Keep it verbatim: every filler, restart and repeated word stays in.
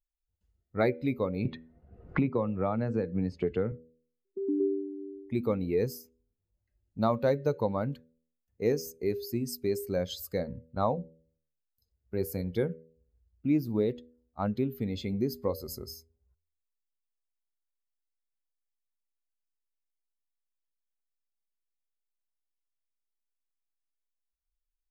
Right click on it, click on Run as Administrator, click on Yes. Now type the command sfc space slash scan. Now press enter. Please wait until finishing these processes.